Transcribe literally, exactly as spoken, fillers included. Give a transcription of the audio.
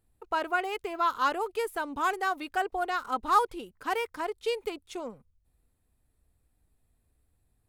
પરવડે તેવા આરોગ્ય સંભાળના વિકલ્પોના અભાવથી ખરેખર ચિંતિત છું.